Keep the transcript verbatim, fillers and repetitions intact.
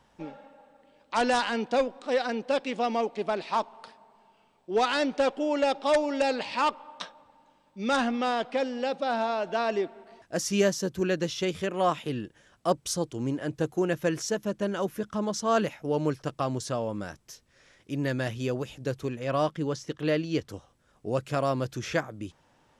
على أن تقف موقف الحق وأن تقول قول الحق مهما كلفها ذلك. السياسة لدى الشيخ الراحل أبسط من أن تكون فلسفة أو فقه مصالح وملتقى مساومات، إنما هي وحدة العراق واستقلاليته وكرامة شعبه.